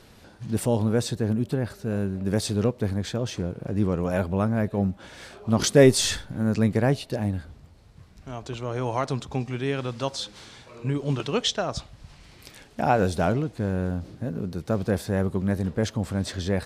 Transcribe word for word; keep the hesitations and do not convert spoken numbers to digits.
De volgende wedstrijd tegen Utrecht, de wedstrijd erop tegen Excelsior, die worden wel erg belangrijk om nog steeds aan het linkerrijtje te eindigen. Nou, het is wel heel hard om te concluderen dat dat nu onder druk staat. Ja, dat is duidelijk. Uh, wat dat betreft heb ik ook net in de persconferentie gezegd.